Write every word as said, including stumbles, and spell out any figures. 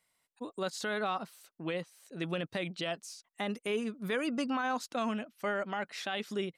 Let's start off with the Winnipeg Jets and a very big milestone for Mark Scheifele